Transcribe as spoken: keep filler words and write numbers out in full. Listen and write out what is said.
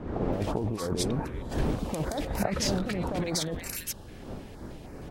Rifles ready. Perfect. Excellent.